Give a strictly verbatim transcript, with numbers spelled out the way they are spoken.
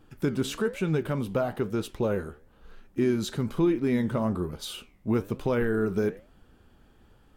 The description that comes back of this player is completely incongruous with the player that